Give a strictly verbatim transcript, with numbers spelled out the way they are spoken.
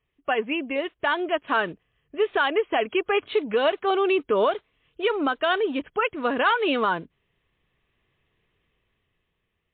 پزی دل تنگ گژھان ز سانہ سڑکہ پیٹھ چھ غیر قانونی طور یم مکانہ یتھ پٲٹھۍ وہراونہٕ یوان۔